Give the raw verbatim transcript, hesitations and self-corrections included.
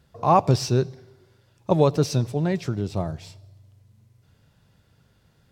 opposite of what the sinful nature desires.